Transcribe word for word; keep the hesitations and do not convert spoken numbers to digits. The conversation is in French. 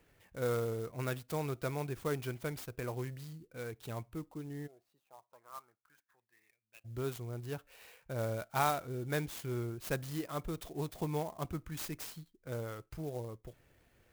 euh, en invitant notamment des fois une jeune femme qui s'appelle Ruby, euh, qui est un peu connue aussi sur Instagram, mais plus pour des bad buzz, on va dire, euh, à euh, même se, s'habiller un peu tr- autrement, un peu plus sexy, euh, pour, pour